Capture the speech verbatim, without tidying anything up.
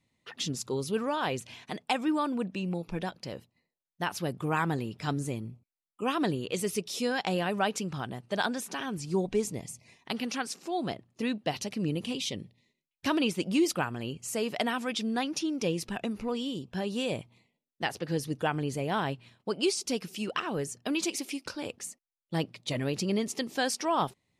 action scores would rise and everyone would be more productive. That's where Grammarly comes in. Grammarly is a secure A I writing partner that understands your business and can transform it through better communication. Companies that use Grammarly save an average of nineteen days per employee per year. That's because with Grammarly's A I, what used to take a few hours only takes a few clicks, like generating an instant first draft